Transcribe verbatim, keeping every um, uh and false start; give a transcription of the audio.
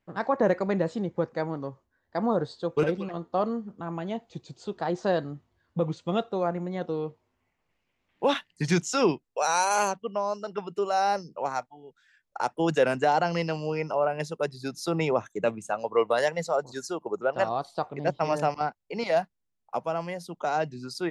Aku ada rekomendasi nih buat kamu tuh. Kamu harus Boleh, cobain boleh. nonton namanya Jujutsu Kaisen. Bagus banget tuh animenya tuh. Wah, Jujutsu. Wah, aku nonton kebetulan. Wah, aku aku jarang-jarang nih nemuin orang yang suka Jujutsu nih. Wah, kita bisa ngobrol banyak nih soal Jujutsu. Kebetulan kan Cocok kita nih ya. sama-sama ini ya, apa namanya suka Jujutsu